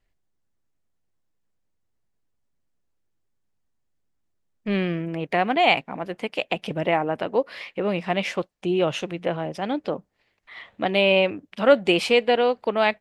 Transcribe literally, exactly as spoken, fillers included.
হুম। এটা মানে এক আমাদের থেকে একেবারে আলাদা গো। এবং এখানে সত্যিই অসুবিধা হয় জানো তো। মানে ধরো দেশে ধরো কোনো